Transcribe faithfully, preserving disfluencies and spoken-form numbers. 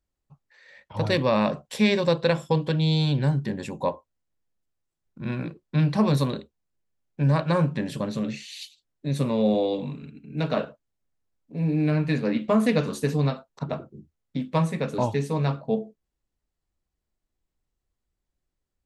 はい。例えば、軽度だったら本当に、なんて言うんでしょうか。うん、うん、多分その、な、なんて言うんでしょうかね。その、ひその、なんか、うんなんていうんですか、一般生活をしてそうな方、一般生活をしあ、てそうな子